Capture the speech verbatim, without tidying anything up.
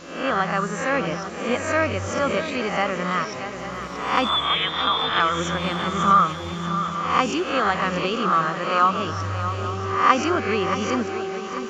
feel like I was a surrogate, yet surrogates still get treated better than that. I power was for him and his mom. I do feel like I'm the baby mama that they all hate. I do agree that he didn't